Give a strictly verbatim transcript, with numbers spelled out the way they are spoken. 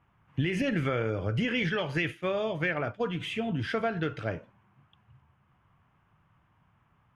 Les éleveurs dirigent leurs efforts vers la production du cheval de trait.